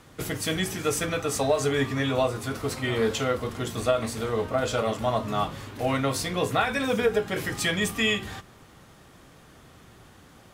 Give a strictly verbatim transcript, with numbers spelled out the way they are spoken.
Перфекционисти да седнете со Лазе, бидејќи нели Лазе Цветковски е човекот кој што заедно со тебе го правеше аранжманот на овој нов сингл. Знаете ли да бидете перфекционисти